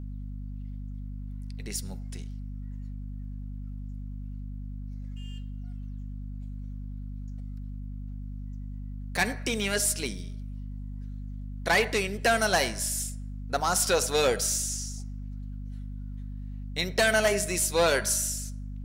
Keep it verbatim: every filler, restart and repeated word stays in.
It is mukti. Continuously try to internalize the Master's words. Internalize these words